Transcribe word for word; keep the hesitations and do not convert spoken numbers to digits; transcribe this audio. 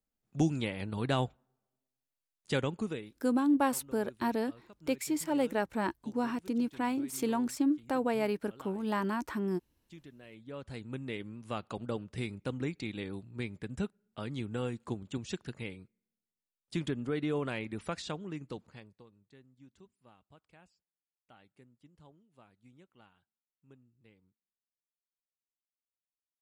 buông nhẹ nỗi đau. Chào đón quý vị. गोबां बासफोर आरो taxi सालायग्राफ्रा गुवाहाटीनिफ्राय शिलंसिम दावबायारिफोरखौ लाना थाङो. Chương trình này do thầy Minh Niệm và cộng đồng thiền tâm lý trị liệu miền tỉnh thức ở nhiều nơi cùng chung sức thực hiện. Chương trình radio này được phát sóng liên tục hàng tuần trên YouTube và podcast tại kênh chính thống và duy nhất là Minh Niệm.